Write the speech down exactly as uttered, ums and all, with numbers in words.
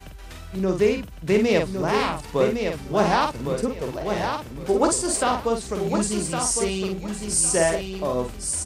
You know, they they may have laughed, but they may have what happened? We took the laugh. What happened? But what's to stop us from using the same set of